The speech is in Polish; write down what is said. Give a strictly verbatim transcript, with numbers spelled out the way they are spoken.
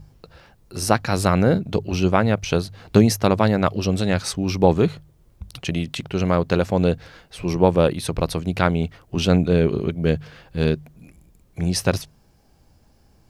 zakazany do używania przez, do instalowania na urządzeniach służbowych, czyli ci, którzy mają telefony służbowe i są pracownikami urzędu, jakby ministerstw